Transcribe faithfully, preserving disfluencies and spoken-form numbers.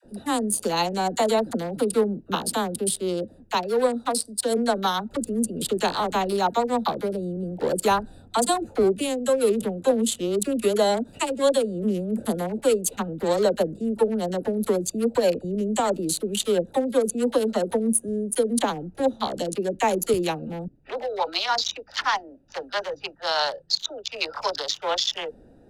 看起来呢，大家可能会就马上就是打一个问号，是真的吗？不仅仅是在澳大利亚，包括好多的移民国家，好像普遍都有一种共识，就觉得太多的移民可能会抢夺了本地工人的工作机会。移民到底是不是工作机会和工资增长不好的这个代罪羊呢？如果我们要去看整个的这个数据，或者说是